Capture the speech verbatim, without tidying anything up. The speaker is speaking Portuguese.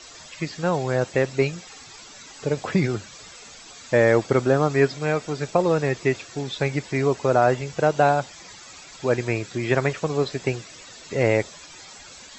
Difícil não, é até bem tranquilo. É, o problema mesmo é o que você falou, né? Ter tipo o sangue frio, a coragem para dar o alimento. E geralmente quando você tem é,